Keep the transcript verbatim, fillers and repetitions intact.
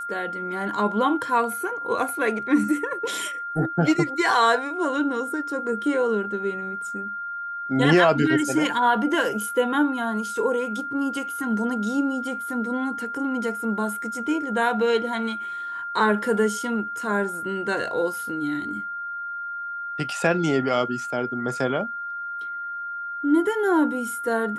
isterdim. Yani ablam kalsın, o asla gitmesin. Bir, bir abi falan olsa çok okey olurdu benim için. Yani Niye abi ama böyle şey mesela? abi de istemem yani, işte oraya gitmeyeceksin, bunu giymeyeceksin, bununla takılmayacaksın, baskıcı değil de daha böyle hani arkadaşım tarzında olsun yani. Peki sen niye bir abi isterdin mesela? Neden abi isterdim?